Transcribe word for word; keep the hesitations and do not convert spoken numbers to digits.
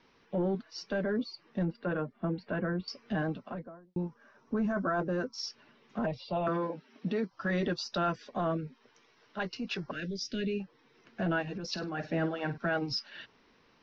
old steaders instead of homesteaders and I garden. We have rabbits. I sew, do creative stuff. Um, I teach a Bible study, and I just have my family and friends